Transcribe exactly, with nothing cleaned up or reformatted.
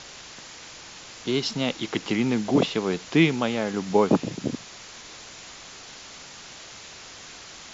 Песня Екатерины Гусевой «Ты моя любовь».